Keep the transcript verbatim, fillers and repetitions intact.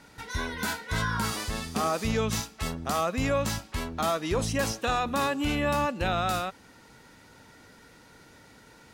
Adiós, adiós, adiós y hasta mañana.